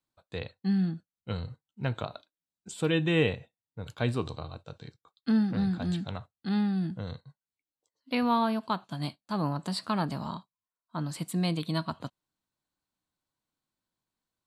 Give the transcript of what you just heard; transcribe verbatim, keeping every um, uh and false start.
って、うんうん、なんかそれでなんか解像度が上がったというか、うんうんうん、感じかな、うんうん、それは良かったね。多分私からではあの説明できなかった。